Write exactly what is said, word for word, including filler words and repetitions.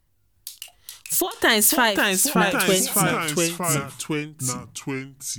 Four times five. Four times five. Twenty. Twenty.